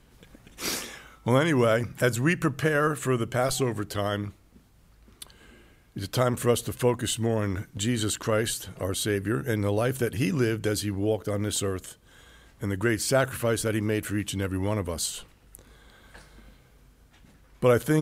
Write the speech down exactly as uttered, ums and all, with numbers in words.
Well, anyway, as we prepare for the Passover time, it's a time for us to focus more on Jesus Christ, our Savior, and the life that he lived as he walked on this earth, and the great sacrifice that he made for each and every one of us. But I think